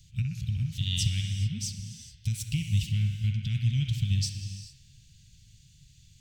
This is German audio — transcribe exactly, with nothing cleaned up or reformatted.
am Anfang die zeigen würdest, das geht nicht, weil, weil du da die Leute verlierst.